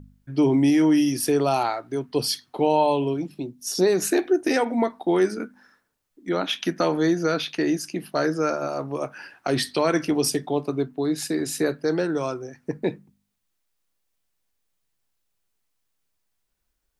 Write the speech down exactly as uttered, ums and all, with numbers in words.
dormiu e, sei lá, deu torcicolo, enfim, sempre tem alguma coisa. Eu acho que talvez, eu acho que é isso que faz a, a, a história que você conta depois ser, ser até melhor, né?